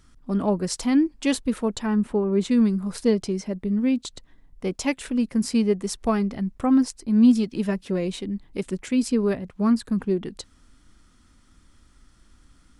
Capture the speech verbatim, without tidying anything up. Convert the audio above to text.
On August tenth, just before time for resuming hostilities had been reached, they tactfully conceded this point and promised immediate evacuation if the treaty were at once concluded.